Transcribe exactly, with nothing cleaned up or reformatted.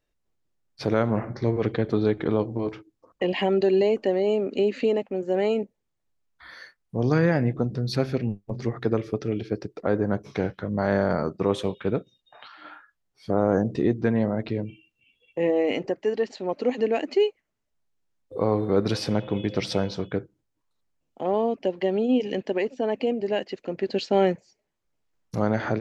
السلام ورحمة الله وبركاته، ازيك؟ ايه الأخبار؟ الحمد لله تمام. ايه فينك من زمان؟ والله يعني كنت مسافر مطروح كده الفترة اللي فاتت، قاعد هناك كان معايا دراسة وكده. فانت ايه الدنيا معاك يعني؟ آه، انت بتدرس في مطروح دلوقتي؟ اه، بدرس هناك كمبيوتر ساينس وكده. اه طب جميل. انت بقيت سنة كام دلوقتي في كمبيوتر ساينس؟ وانا